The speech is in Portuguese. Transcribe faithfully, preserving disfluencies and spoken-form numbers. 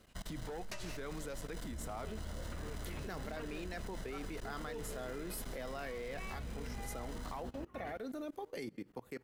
que bom que tivemos essa daqui, sabe? Não, pra mim, Nepo Baby, a Miley Cyrus, ela é a construção ao contrário do Nepo Baby. Porque